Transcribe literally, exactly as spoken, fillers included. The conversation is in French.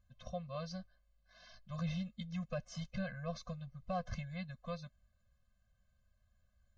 de thrombose d'origine idiopathique lorsqu'on ne peut pas attribuer de cause